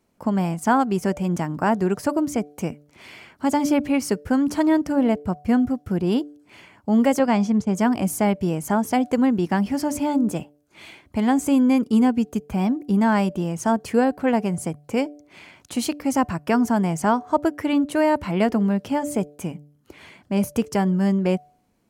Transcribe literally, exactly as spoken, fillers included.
코메에서 미소된장과 누룩소금 세트, 화장실 필수품 천연 토일렛 퍼퓸 푸풀이, 온가족 안심세정 에스알비에서 쌀뜨물 미강 효소 세안제, 밸런스 있는 이너뷰티템 이너아이디에서 듀얼 콜라겐 세트, 주식회사 박경선에서 허브크린 쪼야 반려동물 케어 세트, 메스틱 전문 매,